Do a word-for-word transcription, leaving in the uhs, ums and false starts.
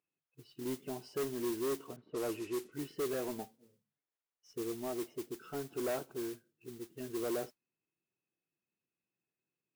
Et celui qui enseigne les autres sera jugé plus sévèrement. C'est vraiment avec cette crainte-là que je me tiens de voilà.